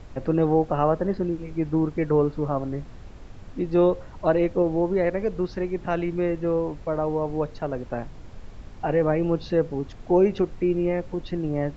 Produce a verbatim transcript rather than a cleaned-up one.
तूने वो कहावत नहीं सुनी है कि दूर के ढोल सुहावने, कि जो, और एक वो भी है ना कि दूसरे की थाली में जो पड़ा हुआ वो अच्छा लगता है। अरे भाई मुझसे पूछ, कोई छुट्टी नहीं है, कुछ नहीं है।